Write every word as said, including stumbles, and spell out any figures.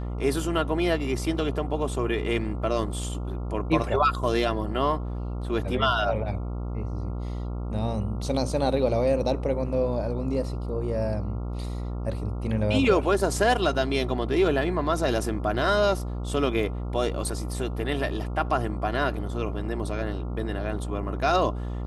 Eso es una comida que, que siento que está un poco sobre, eh, perdón, su- por, por Infra. debajo, digamos, ¿no? Subestimada. Sobrevalorar. Sí, sí, sí. No, suena, suena rico, la voy a anotar para cuando algún día sí que voy a mm, Argentina la voy a Sí, o probar. podés hacerla también, como te digo, es la misma masa de las empanadas, solo que, podés- o sea, si so- tenés la- las tapas de empanada que nosotros vendemos acá en el, venden acá en el supermercado,